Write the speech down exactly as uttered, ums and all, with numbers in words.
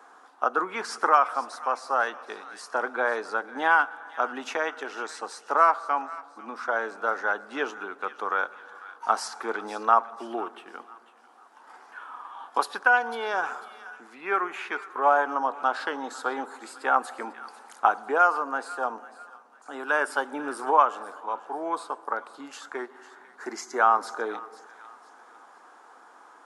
А других страхом спасайте, исторгая из огня, обличайте же со страхом, внушаясь даже одеждою, которая осквернена плотью. Воспитание верующих в правильном отношении к своим христианским обязанностям является одним из важных вопросов практической христианской